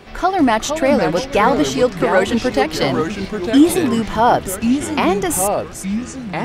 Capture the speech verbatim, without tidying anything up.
color-matched trailer with GalvaShield corrosion protection, easy lube hubs, and a